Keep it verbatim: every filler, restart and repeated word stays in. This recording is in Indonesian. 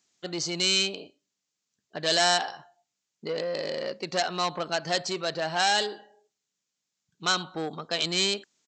di sini adalah e, tidak mau berangkat haji padahal mampu, maka ini